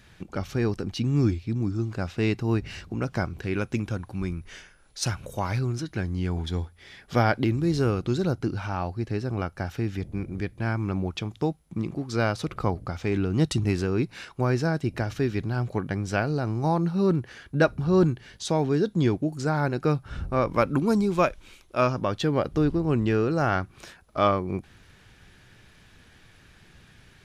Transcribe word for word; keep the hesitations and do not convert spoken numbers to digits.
cà phê hoặc thậm chí ngửi cái mùi hương cà phê thôi cũng đã cảm thấy là tinh thần của mình sảng khoái hơn rất là nhiều rồi. Và đến bây giờ tôi rất là tự hào khi thấy rằng là cà phê Việt Việt Nam là một trong top những quốc gia xuất khẩu cà phê lớn nhất trên thế giới. Ngoài ra thì cà phê Việt Nam còn đánh giá là ngon hơn, đậm hơn so với rất nhiều quốc gia nữa cơ. À, và đúng là như vậy. À, Bảo Trâm ạ, tôi cũng còn nhớ là uh,